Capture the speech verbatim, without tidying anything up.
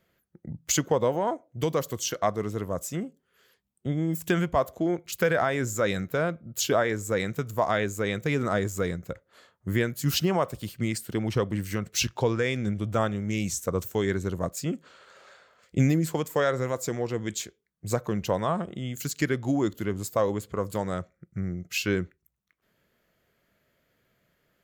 Przykładowo dodasz to trzy a do rezerwacji i w tym wypadku cztery a jest zajęte, trzy a jest zajęte, dwa a jest zajęte, jeden a jest zajęte. Więc już nie ma takich miejsc, które musiałbyś wziąć przy kolejnym dodaniu miejsca do twojej rezerwacji. Innymi słowy, twoja rezerwacja może być zakończona i wszystkie reguły, które zostałyby sprawdzone przy